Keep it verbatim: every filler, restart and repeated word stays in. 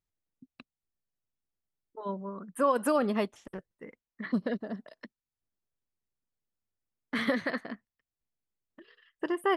もう、もう、ゾー、ゾーンに入っちゃって。それさ